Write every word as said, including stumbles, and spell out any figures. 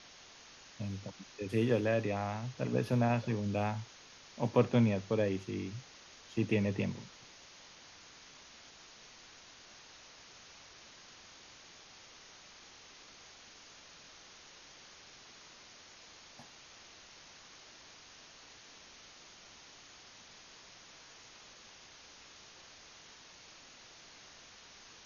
Entonces, sí, yo le daría tal vez una segunda oportunidad por ahí si, si tiene tiempo.